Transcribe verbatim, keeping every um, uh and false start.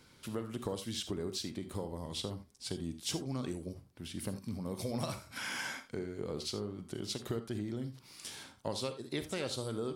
hvad ville det koste, hvis vi skulle lave et C D-cover, og så sagde de to hundrede euro, det vil sige femten hundrede kroner, øh, og så, det, så kørte det hele, ikke? Og så efter jeg så havde lavet